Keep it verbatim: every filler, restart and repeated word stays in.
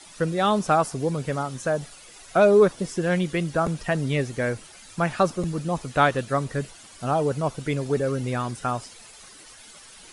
From the almshouse a woman came out and said, "Oh, if this had only been done ten years ago, my husband would not have died a drunkard, and I would not have been a widow in the almshouse."